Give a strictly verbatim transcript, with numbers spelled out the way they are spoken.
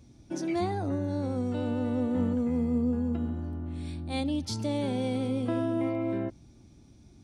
It's mellow, and each day